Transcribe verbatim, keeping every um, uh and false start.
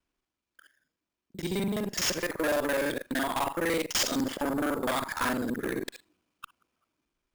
The Union Pacific Railroad now operates on the former Rock Island route.